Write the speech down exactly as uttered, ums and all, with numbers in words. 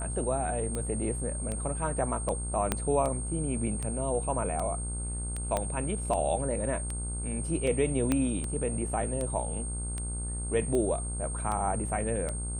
รู้สึกว่าไอ้ Mercedes เนี่ยมันค่อนข้างจะมาตกตอนช่วงที่มี Wind Tunnel เข้ามาแล้วอ่ะสองพันยี่สิบสองอะไรกันน่ะที่ Adrian Newey ที่เป็นดีไซเนอร์ของ Red Bull อ่ะแบบคาร์ดีไซเนอร์